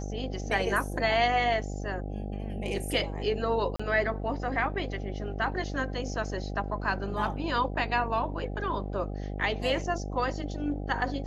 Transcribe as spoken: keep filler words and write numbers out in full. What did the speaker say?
assim, de sair Mesmo. na pressa. Uhum, mesmo, porque, né? E no, no aeroporto, realmente, a gente não tá prestando atenção, a gente tá focado no não. avião, pegar logo e pronto. Aí vem é. essas coisas, a gente, não tá, a gente